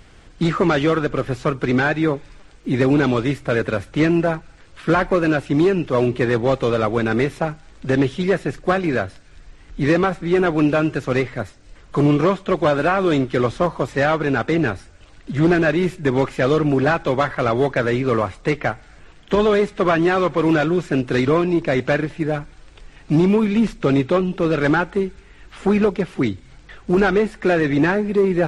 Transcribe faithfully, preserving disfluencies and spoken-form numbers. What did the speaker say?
Hijo mayor de profesor primario y de una modista de trastienda, flaco de nacimiento aunque devoto de la buena mesa, de mejillas escuálidas y de más bien abundantes orejas, con un rostro cuadrado en que los ojos se abren apenas y una nariz de boxeador mulato baja la boca de ídolo azteca, todo esto bañado por una luz entre irónica y pérfida, ni muy listo ni tonto de remate, fui lo que fui, una mezcla de vinagre y de